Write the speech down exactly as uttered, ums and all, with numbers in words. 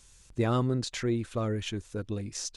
The almond tree flourisheth at least.